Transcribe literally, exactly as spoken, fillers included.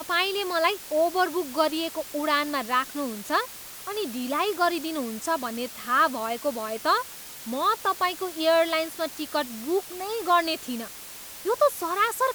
तपाईँले मलाई ओभरबुक गरिएको उडानमा राख्नुहुन्छ अनि ढिलाइ गरिदिनुहुन्छ भन्ने थाहा भएको भए त म तपाईँको एयरलाइन्समा टिकट बुक नै गर्ने थिइनँ। यो त सरासर